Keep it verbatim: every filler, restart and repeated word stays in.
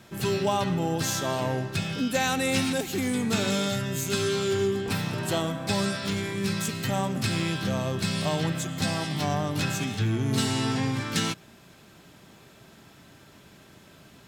For one more soul down in the human zoo. Don't want you to come here though, I want to come home to you.